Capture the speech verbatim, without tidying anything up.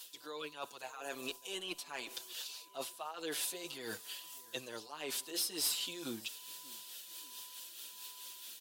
growing up without having any type of father figure in their life. This is huge.